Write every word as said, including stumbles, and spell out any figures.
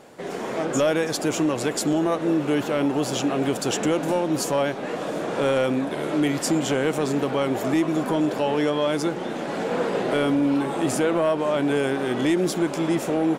Leider ist er schon nach sechs Monaten durch einen russischen Angriff zerstört worden. Zwei ähm, medizinische Helfer sind dabei ums Leben gekommen, traurigerweise. Ähm, ich selber habe eine Lebensmittellieferung